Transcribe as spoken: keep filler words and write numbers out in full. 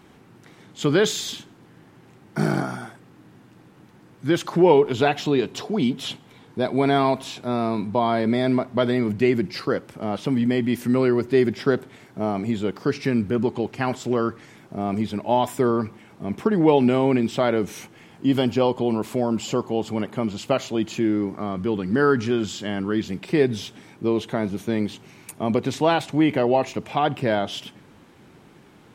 So this, uh, this quote is actually a tweet that went out um, by a man by the name of David Tripp. Uh, some of you may be familiar with David Tripp. Um, he's a Christian biblical counselor. Um, he's an author, um, pretty well known inside of evangelical and reformed circles when it comes especially to uh, building marriages and raising kids, those kinds of things. Um, but this last week I watched a podcast